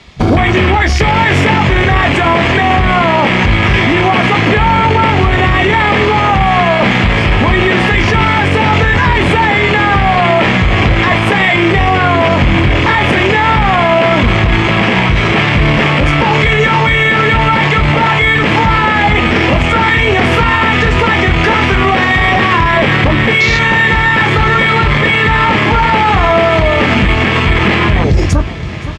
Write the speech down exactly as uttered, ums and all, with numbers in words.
When you were sure something I don't know, you are so pure, why would I am low? When you say sure something I say no, I say no, I say no. Smoke in your ear, you're like a bucket of fly. I'm starting your side just like a constant red eye. I'm being an ass, I really beat out bro.